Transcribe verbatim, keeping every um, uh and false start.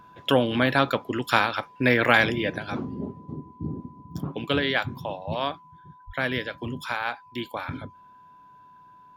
ตรงไม่เท่ากับคุณลูกค้าครับในรายละเอียดนะครับผมก็เลยอยากขอรายละเอียดจากคุณลูกค้าดีกว่าครับ